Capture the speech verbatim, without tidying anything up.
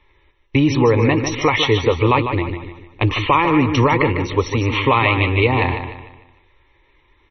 These were immense flashes of lightning, and fiery dragons were seen flying in the air.